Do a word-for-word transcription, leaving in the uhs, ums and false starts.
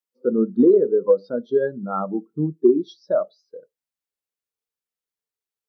Stanu dlěje we wosadźe nawuknu tež serbsce.